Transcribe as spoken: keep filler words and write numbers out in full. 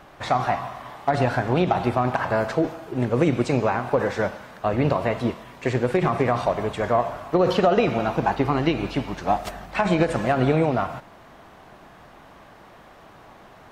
伤害，而且很容易把对方打得抽那个胃部痉挛，或者是呃晕倒在地。这是个非常非常好的一个绝招。如果踢到肋部呢，会把对方的肋骨踢骨折。它是一个怎么样的应用呢？